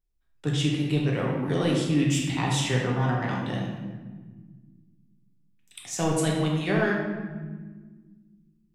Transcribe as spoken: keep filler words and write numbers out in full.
but you can give it a really huge pasture to run around in. So it's like when you're